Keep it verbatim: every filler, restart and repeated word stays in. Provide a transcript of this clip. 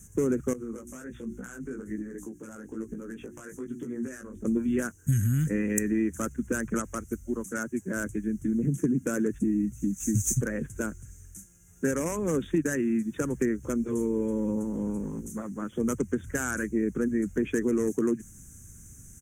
solo le cose da fare sono tante, perché devi recuperare quello che non riesci a fare poi tutto l'inverno stando via, uh-huh. e devi fare tutta anche la parte burocratica che gentilmente l'Italia ci, ci, ci, ci presta. Però sì, dai, diciamo che quando ma, ma sono andato a pescare, che prendi il pesce quello, quello